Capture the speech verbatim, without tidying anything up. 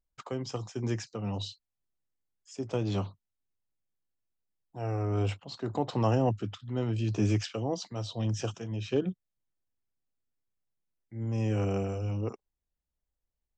quand même certaines expériences. C'est-à-dire, euh, je pense que quand on n'a rien, on peut tout de même vivre des expériences, mais elles sont à une certaine échelle. Mais euh,